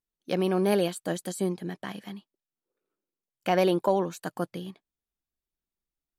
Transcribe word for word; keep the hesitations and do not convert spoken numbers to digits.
ja minun neljästoista syntymäpäiväni. Kävelin koulusta kotiin.